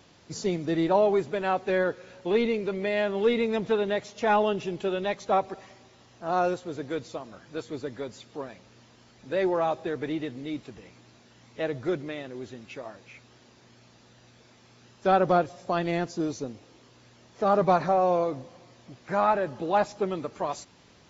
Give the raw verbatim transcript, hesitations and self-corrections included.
It seemed that he'd always been out there leading the men, leading them to the next challenge and to the next opportunity. Uh, this was a good summer. This was a good spring. They were out there, but he didn't need to be. He had a good man who was in charge. Thought about finances and thought about how God had blessed him and the prosperity